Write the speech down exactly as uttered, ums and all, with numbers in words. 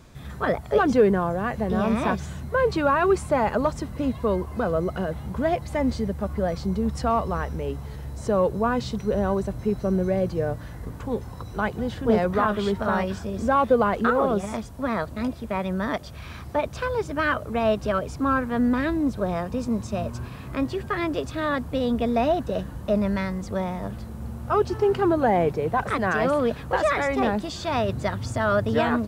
Well, well, I'm doing all right then, aren't yes. I? Mind you, I always say a lot of people, well, a, a great percentage of the population do talk like me. So why should we always have people on the radio who talk like this, you know, rather refined, rather like yours? Oh yes, well, thank you very much. But tell us about radio. It's more of a man's world, isn't it? And do you find it hard being a lady in a man's world? Oh, do you think I'm a lady? That's I nice. Do. Would you like to take nice. your shades off so the young